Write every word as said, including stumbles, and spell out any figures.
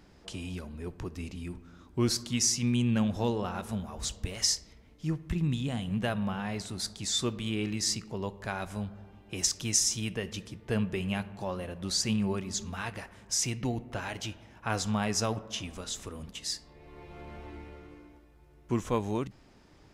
Que ao meu poderio os que se me não rolavam aos pés, e oprimia ainda mais os que sob eles se colocavam, esquecida de que também a cólera do Senhor esmaga, cedo ou tarde, as mais altivas frontes. Por favor,